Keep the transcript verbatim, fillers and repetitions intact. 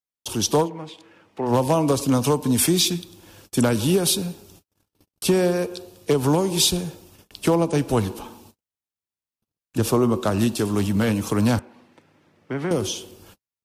Χριστός μας, προλαμβάνοντας την ανθρώπινη φύση, την αγίασε και ευλόγησε και όλα τα υπόλοιπα. Γι' αυτό λέμε καλή και ευλογημένη χρονιά. Βεβαίως,